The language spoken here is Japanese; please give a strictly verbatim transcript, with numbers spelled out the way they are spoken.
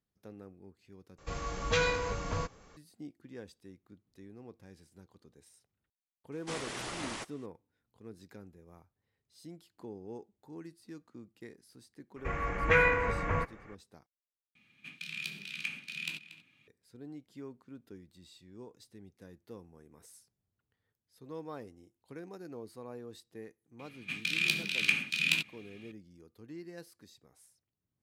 簡単な目標を立てて確実にクリアしていくっていうのも大切なことです。これまで月に一度のこの時間では新機構を効率よく受け、そしてこれを活用する実習をしてきました。それに気を送るという実習をしてみたいと思います。その前にこれまでのおさらいをして、まず自分の中に新機構のエネルギーを取り入れやすくします。